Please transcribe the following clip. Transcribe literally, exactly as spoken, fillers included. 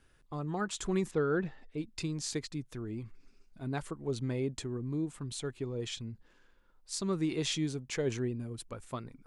On March twenty-third, eighteen sixty-three, an effort was made to remove from circulation some of the issues of Treasury notes by funding them.